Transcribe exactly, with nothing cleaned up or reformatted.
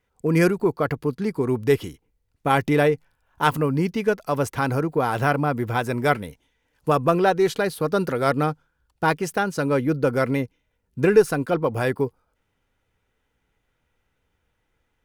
उनीहरूको कठपुतलीको रूपदेखि पार्टीलाई आफ्नो नीतिगत अवस्थानहरूको आधारमा विभाजन गर्ने वा बङ्गलादेशलाई स्वतन्त्र गर्न पाकिस्तानसँग युद्ध गर्ने दृढ सङ्कल्प भएको